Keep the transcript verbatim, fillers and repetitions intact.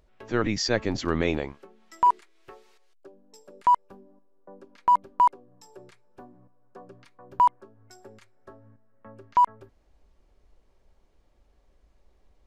thirty seconds remaining.